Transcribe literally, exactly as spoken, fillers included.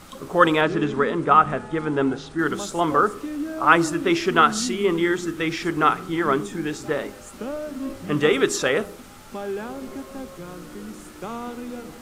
According as it is written, God hath given them the spirit of slumber, eyes that they should not see, and ears that they should not hear unto this day. And David saith,